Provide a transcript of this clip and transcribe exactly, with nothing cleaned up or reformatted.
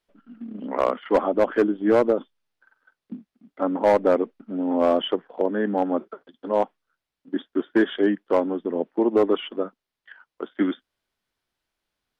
شهدا خیلی زیاد است. تنها در شفاخانه محمد جناح بیست و سه شهید تا هنوز راپور داده شده و سی و